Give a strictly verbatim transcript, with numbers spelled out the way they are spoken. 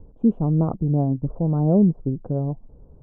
She shall not be married before my own sweet girl.